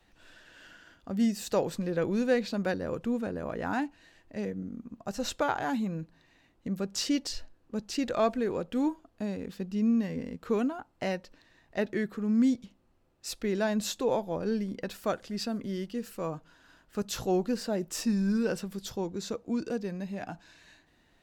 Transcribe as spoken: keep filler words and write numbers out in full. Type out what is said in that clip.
Og vi står sådan lidt og udveksler, hvad laver du, hvad laver jeg? Øhm, og så spørger jeg hende, jamen, hvor tit, hvor tit oplever du øh, for dine øh, kunder, at, at økonomi spiller en stor rolle i, at folk ligesom ikke får, får trukket sig i tide, altså får trukket sig ud af denne her